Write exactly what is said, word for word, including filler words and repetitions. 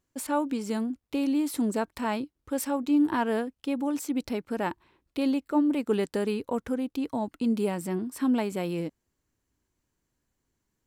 फोसाव बिजों, टेली सुंजाबथाय, फोसावदिं आरो cable सिबिथायफोरा telecom regulatory authority of इन्डियाजों सामलाय जायो।